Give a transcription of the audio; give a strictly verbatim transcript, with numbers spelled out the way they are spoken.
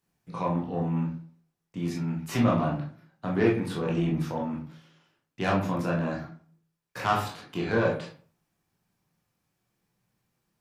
gekommen, um diesen Zimmermann am Wirken zu erleben. Vom, die haben von seiner Kraft gehört.